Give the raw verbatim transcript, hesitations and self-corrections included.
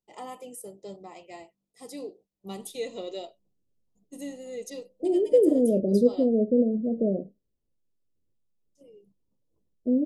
阿拉丁神灯吧，应该它就蛮贴合的。对对对对，就那个那个真的挺不错的。对，嗯，